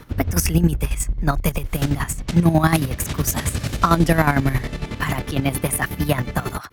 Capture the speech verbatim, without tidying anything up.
Ve tus límites, no te detengas, no hay excusas. Under Armour, para quienes desafían todo.